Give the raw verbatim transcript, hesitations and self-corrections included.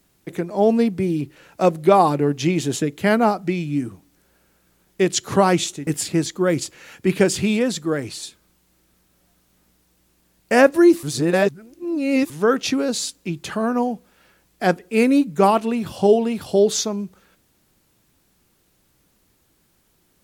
It can only be of God or Jesus. It cannot be you. It's Christ. It's His grace. Because He is grace. Everything is virtuous, eternal, of any godly, holy, wholesome